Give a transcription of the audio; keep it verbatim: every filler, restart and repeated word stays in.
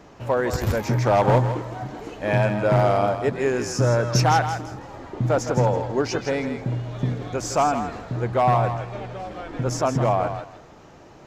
Far East Adventure Travel, and uh, it is uh, Chat Festival, worshiping the sun, the God, the sun god.